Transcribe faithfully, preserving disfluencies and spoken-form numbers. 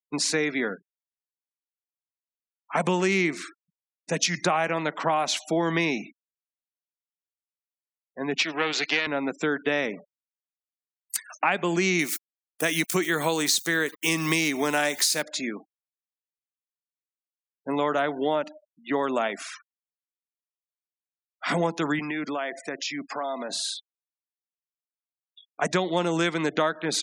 and Savior. I believe that you died on the cross for me and that you rose again on the third day. I believe that you put your Holy Spirit in me when I accept you. And Lord, I want your life. I want the renewed life that you promise. I don't want to live in the darkness